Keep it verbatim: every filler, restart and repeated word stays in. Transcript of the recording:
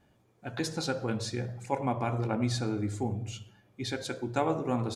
Aquesta seqüència forma part de la Missa de difunts i s'executava durant les